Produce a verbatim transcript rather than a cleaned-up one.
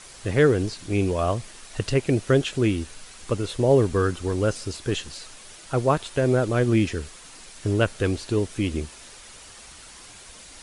The herons, meanwhile, had taken French leave, but the smaller birds were less suspicious. I watched them at my leisure, and left them still feeding.